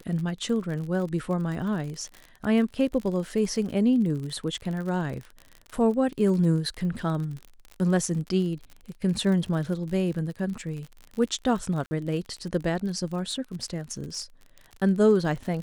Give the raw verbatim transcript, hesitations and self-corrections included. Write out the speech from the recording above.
and my children well before my eyes, I am capable of facing any news which can arrive. For what ill news can come, unless indeed it concerns my little babe in the country, which doth not relate to the badness of our circumstances? And those, I think,